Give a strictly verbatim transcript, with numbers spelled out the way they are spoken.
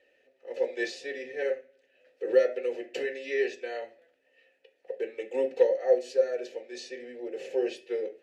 I'm from this city here. Been rapping over twenty years now. I've been in a group called Outsiders from this city. We were the first to